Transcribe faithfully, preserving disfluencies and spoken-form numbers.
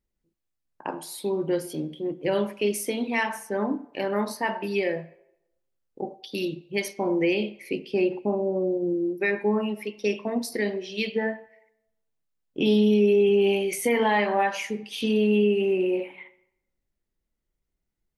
absurdo, assim, que eu fiquei sem reação, eu não sabia o que responder, fiquei com vergonha, fiquei constrangida e sei lá, eu acho que